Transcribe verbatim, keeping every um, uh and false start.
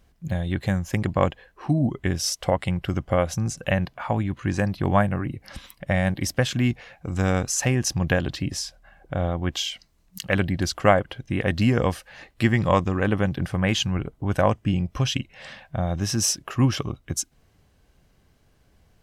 Uh, you can think about who is talking to the persons and how you present your winery, and especially the sales modalities, uh, which Elodie described. The idea of giving all the relevant information w- without being pushy. Uh, this is crucial. It's